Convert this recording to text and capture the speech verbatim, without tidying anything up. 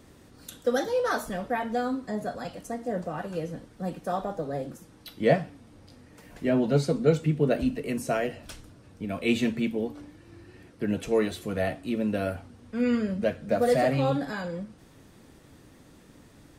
The one thing about snow crab, though, is that, like, it's like their body isn't, like, it's all about the legs. Yeah. Yeah, well, there's some, there's people that eat the inside. You know, Asian people, they're notorious for that. Even the, mm. the, the what fatty. What is it called? Um,